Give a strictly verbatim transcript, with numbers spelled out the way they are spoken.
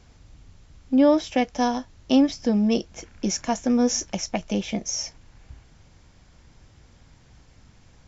Neostrata aims to meet its customers' expectations